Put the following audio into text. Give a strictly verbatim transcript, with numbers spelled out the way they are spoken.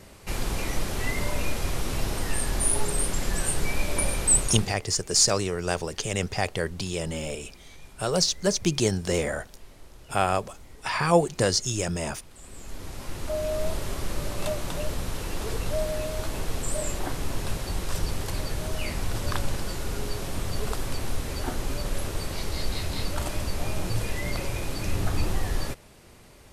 Impact is at the cellular level. It can't impact our D N A. Uh, let's let's begin there. Uh, how does E M F?